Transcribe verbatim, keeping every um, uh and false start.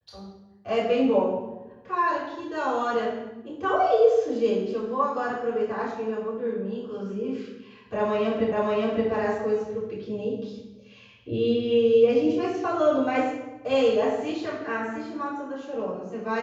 É bem bom. Cara, que da hora. Então é isso, gente. Eu vou agora aproveitar, acho que eu já vou dormir, inclusive, para amanhã, para amanhã preparar as coisas para o piquenique. E a gente vai se falando, mas ei, assiste, a- assiste a Maldição da Chorona. Você vai